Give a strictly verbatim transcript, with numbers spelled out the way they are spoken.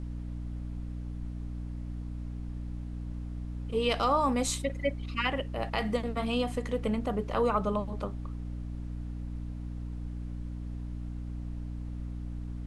هي اه مش فكرة حرق قد ما هي فكرة ان انت بتقوي عضلاتك.